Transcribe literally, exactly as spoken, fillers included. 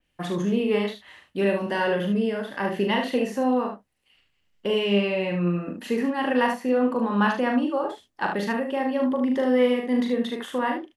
sus ligues, yo le contaba los míos. Al final se hizo, em, se hizo una relación como más de amigos, a pesar de que había un poquito de tensión sexual,